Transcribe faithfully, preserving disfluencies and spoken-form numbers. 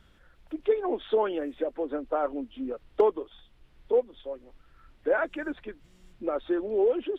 Que quem não sonha em se aposentar um dia? Todos, todos sonham. Até aqueles que nasceram hoje